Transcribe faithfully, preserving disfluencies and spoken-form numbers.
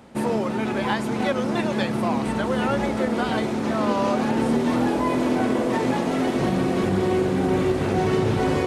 Forward a little bit as we get a little bit faster. We're only doing about eight yards.